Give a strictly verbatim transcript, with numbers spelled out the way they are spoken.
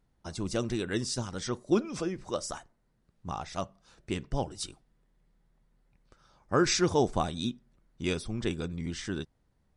啊，就将这个人吓得是魂飞魄散，马上便报了警。而事后法医也从这个女士的